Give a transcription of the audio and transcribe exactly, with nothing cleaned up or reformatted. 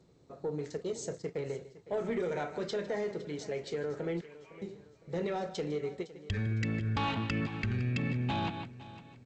आपको मिल सके सबसे पहले। और वीडियो अगर आपको अच्छा लगता है तो प्लीज लाइक, शेयर और कमेंट। धन्यवाद। चलिए देखते